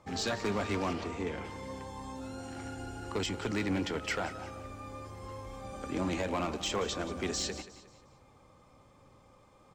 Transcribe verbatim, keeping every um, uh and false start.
Exactly what he wanted to hear. Of course, you could lead him into a trap. But he only had one other choice, and that would be to sit.